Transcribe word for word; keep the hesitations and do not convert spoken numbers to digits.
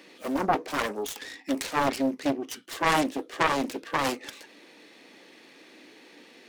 a number of parables encouraging people to pray and to pray and to pray.